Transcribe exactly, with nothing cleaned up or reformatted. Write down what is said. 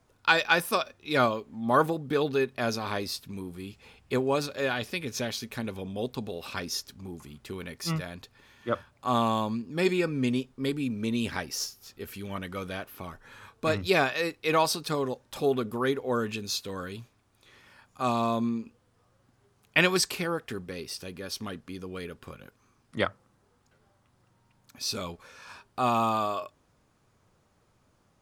I, I thought, you know, Marvel billed it as a heist movie. It was, I think it's actually kind of a multiple heist movie to an extent. Mm. Yep. Um, maybe a mini, maybe mini heist if you want to go that far. But mm. yeah, it, it also told, told a great origin story. Um, and it was character based, I guess might be the way to put it. Yeah. So, uh,